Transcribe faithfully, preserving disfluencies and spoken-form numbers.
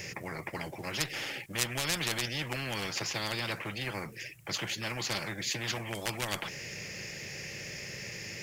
pour, pour l'encourager. Mais moi-même, j'avais dit, bon, euh, ça sert à rien d'applaudir, euh, parce que finalement, ça, si les gens vont revoir après